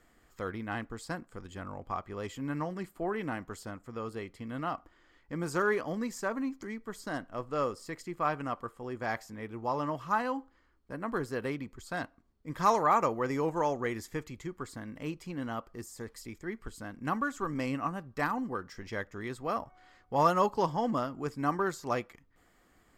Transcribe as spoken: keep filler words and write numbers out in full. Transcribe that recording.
thirty-nine percent for the general population, and only forty-nine percent for those eighteen and up. In Missouri, only seventy-three percent of those sixty-five and up are fully vaccinated, while in Ohio, that number is at eighty percent. In Colorado, where the overall rate is fifty-two percent and eighteen and up is sixty-three percent, numbers remain on a downward trajectory as well. While in Oklahoma, with numbers like